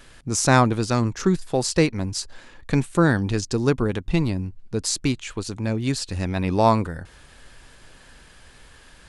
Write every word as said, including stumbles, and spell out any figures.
The sound of his own truthful statements confirmed his deliberate opinion that speech was of no use to him any longer.